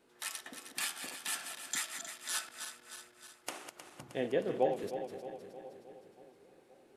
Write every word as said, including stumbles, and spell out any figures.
And the other bolt is